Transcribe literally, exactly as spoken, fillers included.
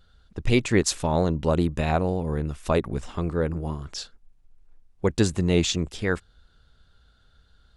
The patriots fall in bloody battle or in the fight with hunger and want. What does the nation care for?